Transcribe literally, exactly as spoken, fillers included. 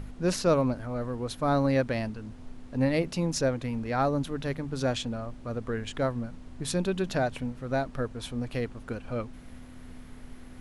This settlement, however, was finally abandoned, and in eighteen seventeen the islands were taken possession of by the British government, who sent a detachment for that purpose from the Cape of Good Hope.